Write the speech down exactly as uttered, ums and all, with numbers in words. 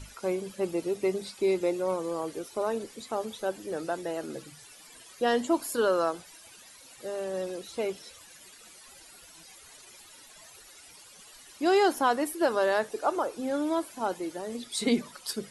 kayınpederi demiş ki Bellona'dan alacağız falan, gitmiş almışlar, bilmiyorum, ben beğenmedim. Yani çok sıradan ee, şey yo yo sadesi de var artık ama inanılmaz sadeydi, hani hiçbir şey yoktu.